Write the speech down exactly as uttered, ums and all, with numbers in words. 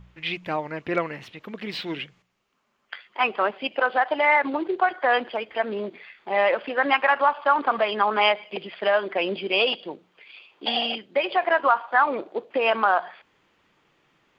digital, né, pela Unesp? Como que ele surge? É, então, esse projeto ele é muito importante aí para mim. É, eu fiz a minha graduação também na Unesp de Franca, em Direito, e desde a graduação, o tema